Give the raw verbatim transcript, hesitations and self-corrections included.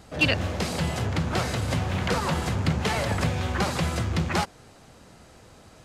切る。